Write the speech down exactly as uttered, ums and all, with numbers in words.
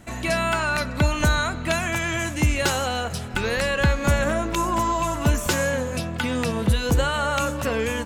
क्या गुनाह कर दिया मेरे महबूब से, क्यों जुदा कर